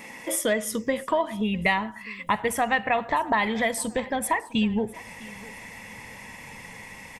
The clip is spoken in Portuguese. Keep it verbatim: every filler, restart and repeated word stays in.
A pessoa é super corrida, a pessoa vai para o trabalho, já é super cansativo.